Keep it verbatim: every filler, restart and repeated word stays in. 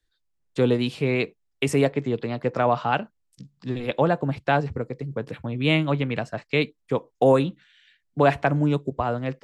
Yo le dije, ese día que yo tenía que trabajar, le dije, hola, ¿cómo estás? Espero que te encuentres muy bien. Oye, mira, ¿sabes qué? Yo hoy voy a estar muy ocupado en el